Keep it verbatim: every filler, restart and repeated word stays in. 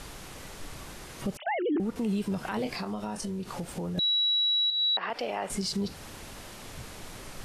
Vor zwei Minuten liefen noch alle Kameras und Mikrofone. Da hatte er sich nicht